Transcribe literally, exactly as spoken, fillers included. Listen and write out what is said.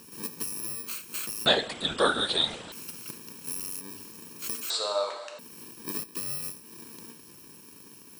Like in Burger King. So